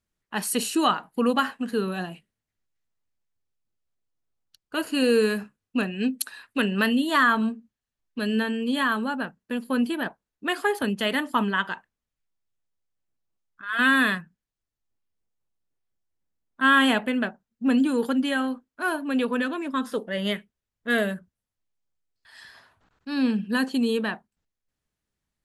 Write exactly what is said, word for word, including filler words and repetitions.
อ่ะเซชัวคุณรู้ปะมันคืออะไรก็คือเหมือนเหมือนมันนิยามเหมือนนันนิยามว่าแบบเป็นคนที่แบบไม่ค่อยสนใจด้านความรักอ่ะอ่าอ่าอยากเป็นแบบเหมือนอยู่คนเดียวเออเหมือนอยู่คนเดียวก็มีความสุขอะไรเงี้ยเอออืมแล้วทีนี้แบบ